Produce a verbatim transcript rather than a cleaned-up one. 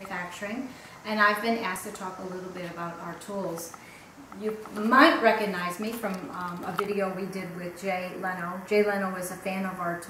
manufacturing, and I've been asked to talk a little bit about our tools. You might recognize me from um, a video we did with Jay Leno. Jay Leno is a fan of our